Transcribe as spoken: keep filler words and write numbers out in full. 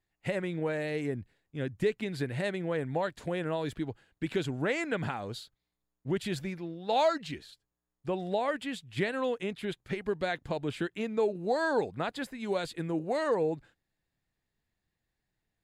Hemingway and, you know, Dickens and Hemingway and Mark Twain and all these people, because Random House, which is the largest, the largest general interest paperback publisher in the world, not just the U S, in the world,